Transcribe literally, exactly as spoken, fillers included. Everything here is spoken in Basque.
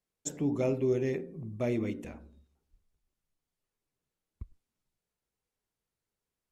Gastu galdu ere bai baita.